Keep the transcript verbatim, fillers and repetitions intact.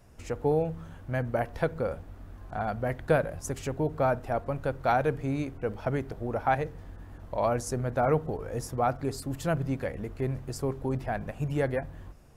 शिक्षकों में बैठक बैठकर शिक्षकों का अध्यापन का कार्य भी प्रभावित हो रहा है और जिम्मेदारों को इस बात की सूचना भी दी गई, लेकिन इस ओर कोई ध्यान नहीं दिया गया।